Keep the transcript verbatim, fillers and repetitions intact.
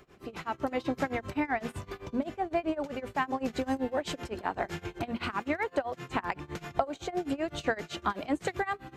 if you have permission from your parents, make a video with your family doing worship together and have your adults tag Ocean View Church on Instagram